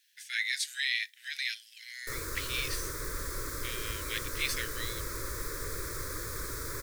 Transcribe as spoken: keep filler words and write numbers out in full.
I feel like it's re- really a long piece, um, like the piece I wrote.